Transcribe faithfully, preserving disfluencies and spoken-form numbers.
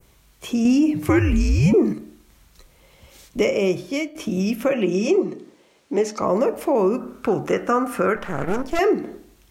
Tid for lyn. Det er ikke tid for lyn. Vi skal nok få ut potetene før tærne kommer.